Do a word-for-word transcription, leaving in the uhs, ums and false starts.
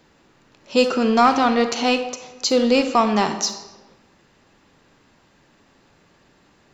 He could not undertake to live on that.